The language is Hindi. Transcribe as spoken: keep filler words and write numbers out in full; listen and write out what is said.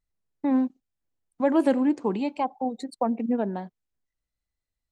हम्म। बट वो जरूरी थोड़ी है कि आपको वो चीज कंटिन्यू करना है।